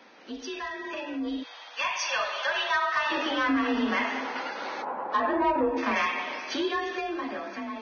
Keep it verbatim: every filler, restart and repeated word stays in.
いちばん線に八千代緑ヶ丘行きが参ります。危ないですから黄色い線までお下がり